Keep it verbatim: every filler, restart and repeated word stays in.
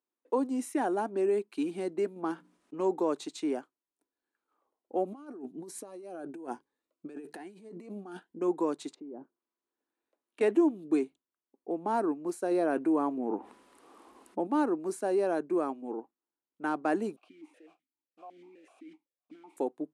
onye isi ala mere ka ihe dị mma n'oge ọchịchị ya. Umaru Musa Yar'Adua mere ka ihe dị mma n'oge ọchịchị ya. Kedu mgbe Umaru Musa Yar'Adua nwụrụ? Umaru Musa Yar'Adua nwụrụ n'abalị nke ise n'ọnwa ise n'afọ puku